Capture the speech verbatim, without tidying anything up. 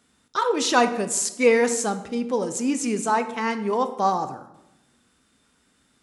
I wish I could scare some people as easy as I can your father.